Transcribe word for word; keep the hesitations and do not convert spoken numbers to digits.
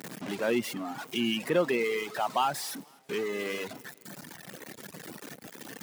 complicadísima. Y creo que capaz... Eh,